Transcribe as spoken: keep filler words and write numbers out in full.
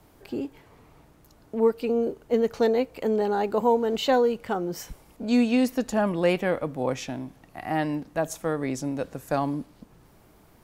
working in the clinic, and then I go home and Shelley comes. You use the term later abortion, and that's for a reason that the film